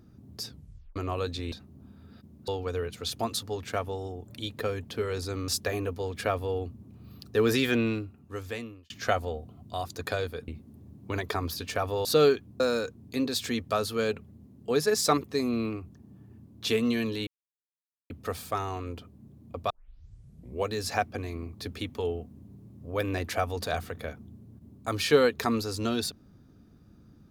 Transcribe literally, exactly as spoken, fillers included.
terminology, whether it's responsible travel, eco-tourism, sustainable travel. There was even revenge travel after COVID when it comes to travel. So uh, industry buzzword, or is there something genuinely profound about what is happening to people when they travel to Africa? I'm sure it comes as no